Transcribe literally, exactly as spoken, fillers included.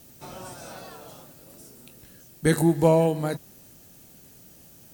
Begu ba اومد